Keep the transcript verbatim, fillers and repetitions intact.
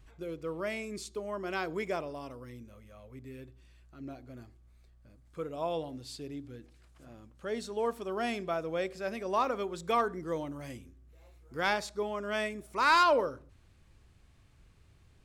the the rainstorm, and I we got a lot of rain though, y'all. We did. I'm not going to uh, put it all on the city, but uh, praise the Lord for the rain, by the way, because I think a lot of it was garden growing rain. Grass growing rain, flower